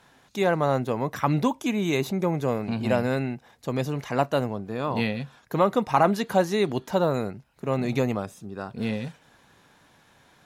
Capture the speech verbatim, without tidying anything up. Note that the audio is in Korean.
끼할 만한 점은 감독끼리의 신경전이라는 음흠. 점에서 좀 달랐다는 건데요. 예. 그만큼 바람직하지 못하다는 그런 의견이 많습니다. 예.